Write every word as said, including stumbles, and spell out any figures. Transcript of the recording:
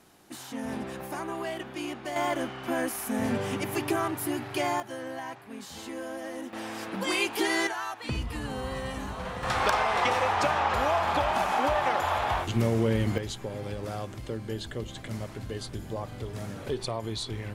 Found a way to be a better person. If we come together like we should, we could all be good. That'll get it done. Walk-off winner. There's no way in baseball they allowed the third base coach to come up and basically block the runner. It's obviously